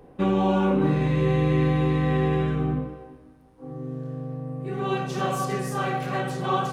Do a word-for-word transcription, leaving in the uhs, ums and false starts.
Your will, your justice I can't not